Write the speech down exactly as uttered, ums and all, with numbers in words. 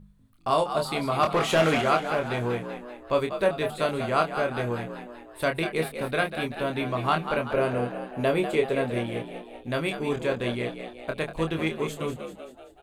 ਆਓ ਅਸੀਂ ਮਹਾਂਪੁਰਸ਼ਾਂ ਨੂੰ ਯਾਦ ਕਰਦੇ ਹੋਏ, ਪਵਿੱਤਰ ਦਿਵਸਾਂ ਨੂੰ ਯਾਦ ਕਰਦੇ ਹੋਏ, ਸਾਡੀ ਇਸ ਕਦਰਾਂ ਕੀਮਤਾਂ ਦੀ ਮਹਾਨ ਪਰੰਪਰਾ ਨੂੰ ਨਵੀਂ ਚੇਤਨਾ ਦੇਈਏ, ਨਵੀਂ ਊਰਜਾ ਦੇਈਏ ਅਤੇ ਖੁਦ ਵੀ ਉਸ ਨੂੰ